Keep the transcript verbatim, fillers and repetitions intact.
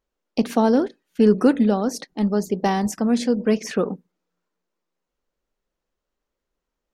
It followed "Feel Good Lost" and was the band's commercial breakthrough.